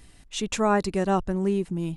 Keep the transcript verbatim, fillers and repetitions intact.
She tried to get up and leave me,